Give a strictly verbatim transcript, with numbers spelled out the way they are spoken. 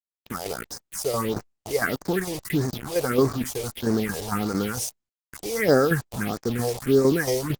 So, yeah, according to his widow, who says to remain around the mess, Pierre, not the know's real name,